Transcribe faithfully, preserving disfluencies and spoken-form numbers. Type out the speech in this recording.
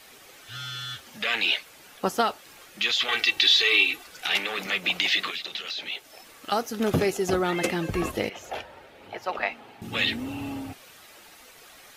Danny. What's up? Just wanted to say, I know it might be difficult to trust me. Lots of new faces around the camp these days. It's okay. Well,